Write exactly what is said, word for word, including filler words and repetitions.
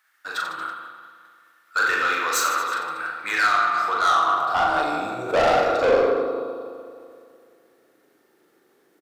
و دلایی واسهتون میرم خودم تنهایی و تو